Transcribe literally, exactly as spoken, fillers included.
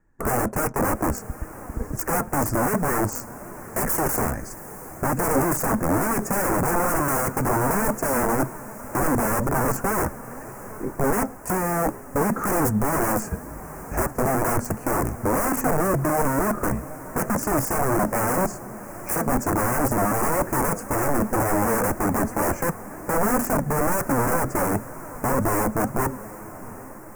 uh, talked about this. It's got these liberals exercised. We're going to do something militarily. They want America to militarily involved in this war. What do Ukraine's borders have to do with our security? Why should we be in Ukraine? I can see sending arms, shipments of arms, and all. Okay, that's fine if they're in war against Russia. But why should the American military be involved with